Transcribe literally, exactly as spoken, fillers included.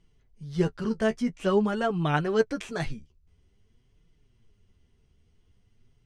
यकृताची चव मला मानवतच नाही.